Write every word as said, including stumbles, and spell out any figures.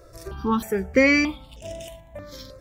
부었을 때